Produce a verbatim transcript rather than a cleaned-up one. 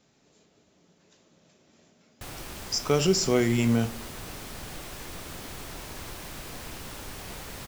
скажи свое имя